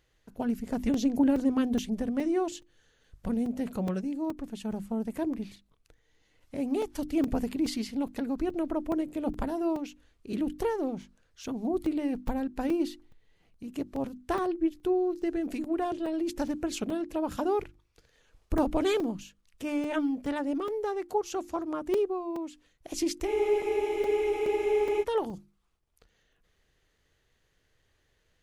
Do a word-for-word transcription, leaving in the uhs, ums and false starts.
La cualificación singular de mandos intermedios, ponente, como lo digo, el profesor Oxford de Cambridge. En estos tiempos de crisis en los que el gobierno propone que los parados ilustrados son útiles para el país y que por tal virtud deben figurar en la lista de personal trabajador, proponemos que ante la demanda de cursos formativos existente